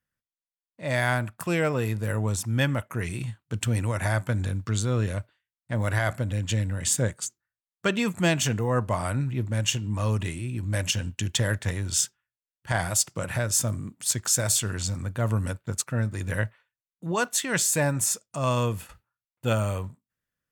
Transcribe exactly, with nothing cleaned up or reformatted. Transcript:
And clearly there was mimicry between what happened in Brasilia and what happened in January sixth. But you've mentioned Orban, you've mentioned Modi, you've mentioned Duterte, who's passed but has some successors in the government that's currently there. What's your sense of the